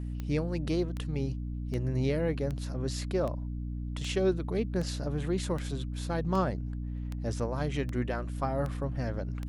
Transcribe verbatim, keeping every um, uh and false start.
he only gave it to me in the arrogance of his skill, to show the greatness of his resources beside mine, as Elijah drew down fire from heaven.